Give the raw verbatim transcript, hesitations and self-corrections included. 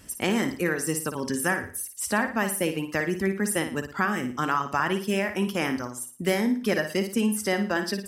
and irresistible desserts. Start by saving thirty-three percent with Prime on all body care and candles. Then get a fifteen-stem bunch of